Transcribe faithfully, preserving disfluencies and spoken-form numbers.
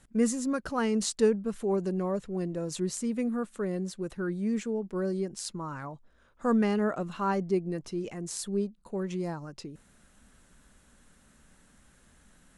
Missus McLean stood before the north windows, receiving her friends with her usual brilliant smile, her manner of high dignity and sweet cordiality.